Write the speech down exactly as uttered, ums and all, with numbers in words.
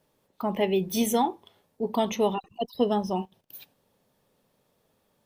Quand tu avais dix ans ou quand tu auras quatre-vingts ans?